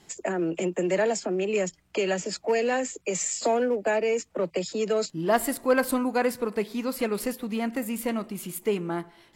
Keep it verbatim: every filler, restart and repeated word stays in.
um, entender a las familias que las escuelas es, son lugares protegidos. Las escuelas son lugares protegidos y a los estudiantes, dice Notisistema,